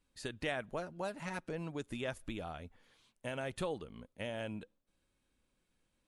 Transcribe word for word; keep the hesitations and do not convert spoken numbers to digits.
He said, Dad, what what happened with the F B I? And I told him, and